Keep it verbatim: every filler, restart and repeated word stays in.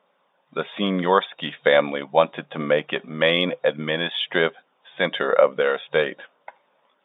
The Sieniawski family wanted to make it main administrative center of their estate.